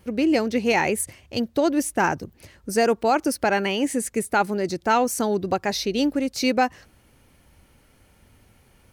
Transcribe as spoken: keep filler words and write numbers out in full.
bilhão de reais em todo o estado. Os aeroportos paranaenses que estavam no edital são o do Bacaxiri, em Curitiba,